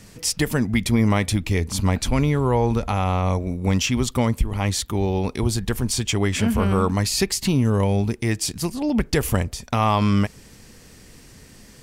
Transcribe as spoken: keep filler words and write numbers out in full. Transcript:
It's different between my two kids. My twenty-year-old, uh, when she was going through high school, it was a different situation mm-hmm. for her. My sixteen-year-old, it's it's a little bit different. Um,